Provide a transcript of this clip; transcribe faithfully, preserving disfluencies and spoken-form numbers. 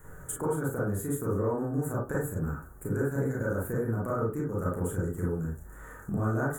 Σκόσες τα νησί στο δρόμο μου θα πέθαινα και δεν θα είχα καταφέρει να πάρω τίποτα από όσα δικαιούμαι. Μου αλλάξει